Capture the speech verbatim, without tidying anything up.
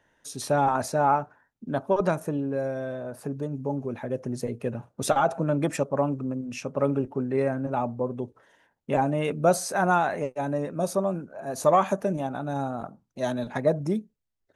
ساعة ساعة ناخدها في ال- في البينج بونج والحاجات اللي زي كده. وساعات كنا نجيب شطرنج من شطرنج الكلية نلعب برضو. يعني بس أنا يعني مثلا صراحة يعني أنا يعني الحاجات دي